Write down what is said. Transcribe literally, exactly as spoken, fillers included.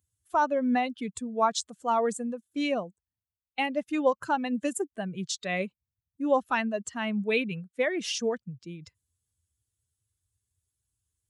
Father meant you to watch the flowers in the field, and if you will come and visit them each day, you will find the time waiting very short indeed."